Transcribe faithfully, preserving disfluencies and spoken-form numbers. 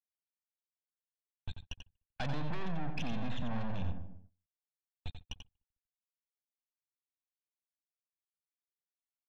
I dey go U K this morning.